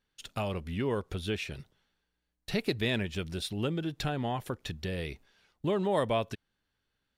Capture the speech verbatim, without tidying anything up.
out of your position. Take advantage of this limited time offer today. Learn more about the